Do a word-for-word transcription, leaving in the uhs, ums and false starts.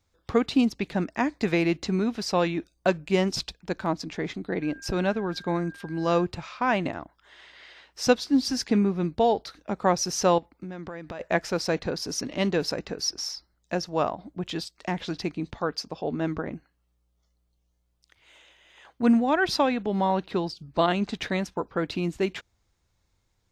proteins become activated to move a solute against the concentration gradient. So in other words, going from low to high now. Substances can move in bulk across the cell membrane by exocytosis and endocytosis as well, which is actually taking parts of the whole membrane. When water-soluble molecules bind to transport proteins, they